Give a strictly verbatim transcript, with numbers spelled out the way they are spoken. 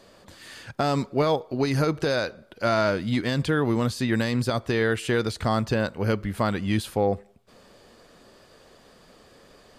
Um, well, we hope that uh, you enter. We want to see your names out there. Share this content. We hope you find it useful.